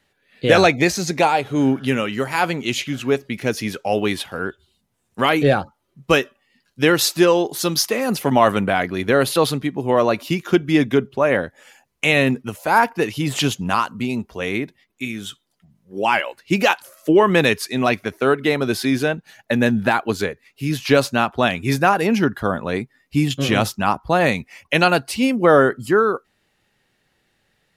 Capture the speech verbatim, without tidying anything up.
Yeah. That like, this is a guy who, you know, you're having issues with because he's always hurt, right? Yeah. But there's still some stands for Marvin Bagley. There are still some people who are like, he could be a good player. And the fact that he's just not being played is wild. He got four minutes in like the third game of the season, and then that was it. He's just not playing. He's not injured currently. He's mm-hmm. just not playing. And on a team where you're